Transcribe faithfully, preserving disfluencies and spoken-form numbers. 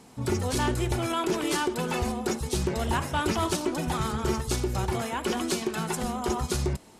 Ola di kulamu ya bolo, ola pampa kuluma, fato ya kamina to.